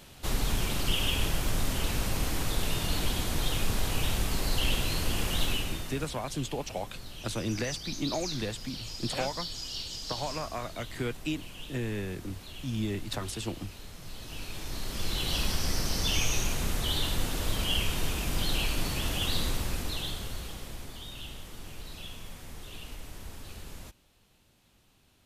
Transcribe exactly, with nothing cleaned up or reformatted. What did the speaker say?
Det, der svarer til en stor truck. Altså en lastbil, en ordentlig lastbil. En trucker, ja. Der holder og er kørt ind øh, i, i tankstationen.